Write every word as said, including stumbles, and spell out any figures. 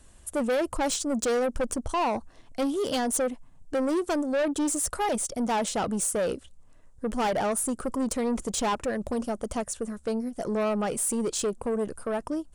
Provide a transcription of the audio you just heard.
It's the very question the jailer put to Paul, and he answered, "Believe on the Lord Jesus Christ, and thou shalt be saved," replied Elsie, quickly turning to the chapter and pointing out the text with her finger that Laura might see that she had quoted it correctly.